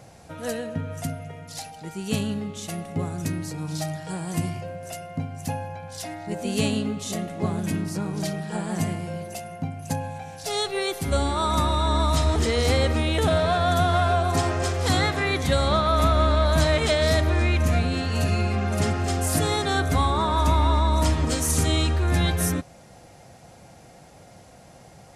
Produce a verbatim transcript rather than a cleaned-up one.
Earth with the ancient ones on high, with the ancient ones on high. Every thought, every hope, every joy, every dream, sit upon the sacred.